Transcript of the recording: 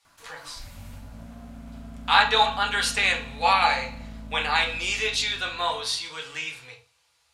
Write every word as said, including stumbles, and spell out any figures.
Prince, I don't understand why, when I needed you the most, you would leave me.